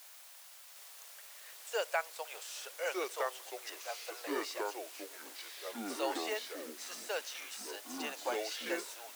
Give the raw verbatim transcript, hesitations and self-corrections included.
这当中有十二个咒术，简单分类一下。首先是设计与神之间的关系跟食物